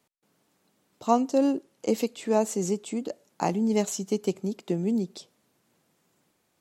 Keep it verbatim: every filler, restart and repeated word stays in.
Prantl effectua ses études à l'université technique de Munich.